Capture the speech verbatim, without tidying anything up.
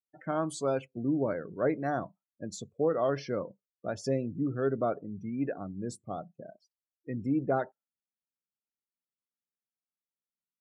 com slash Blue Wire right now and support our show by saying you heard about Indeed on this podcast. Indeed dot com